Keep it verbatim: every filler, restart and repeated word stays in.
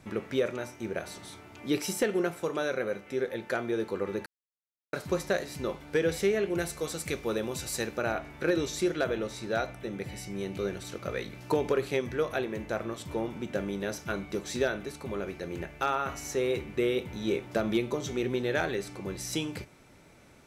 ejemplo, piernas y brazos. ¿Y existe alguna forma de revertir el cambio de color de cabello? La respuesta es no, pero sí hay algunas cosas que podemos hacer para reducir la velocidad de envejecimiento de nuestro cabello, como por ejemplo alimentarnos con vitaminas antioxidantes como la vitamina A, C, D y E, también consumir minerales como el zinc